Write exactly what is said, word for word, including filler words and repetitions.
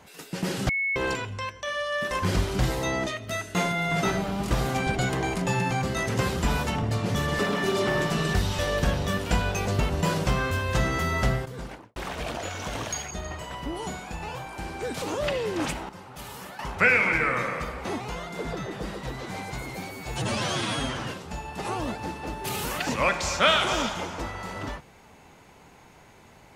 Failure! Success!